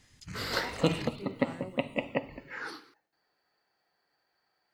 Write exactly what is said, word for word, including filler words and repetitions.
Too far away.